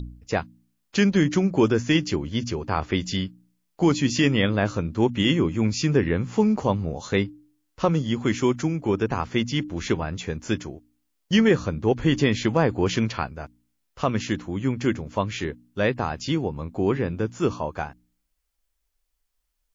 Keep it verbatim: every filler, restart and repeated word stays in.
价。针对中国的 C 九一九 大飞机，过去些年来很多别有用心的人疯狂抹黑，他们一会说中国的大飞机不是完全自主，因为很多配件是外国生产的，他们试图用这种方式来打击我们国人的自豪感。